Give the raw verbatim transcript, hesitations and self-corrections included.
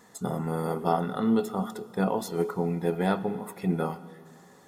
Die Maßnahme war in Anbetracht der Auswirkungen der Werbung auf Kinder